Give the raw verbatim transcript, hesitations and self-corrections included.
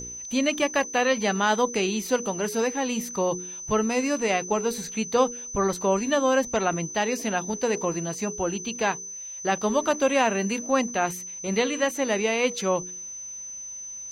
tiene que acatar el llamado que hizo el Congreso de Jalisco por medio de acuerdo suscrito por los coordinadores parlamentarios en la Junta de Coordinación Política. La convocatoria a rendir cuentas en realidad se le había hecho